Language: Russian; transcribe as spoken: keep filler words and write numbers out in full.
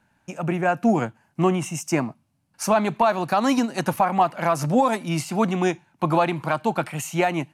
и аббревиатура, но не система. С вами Павел Коныгин, это формат разбора, и сегодня мы поговорим про то, как россияне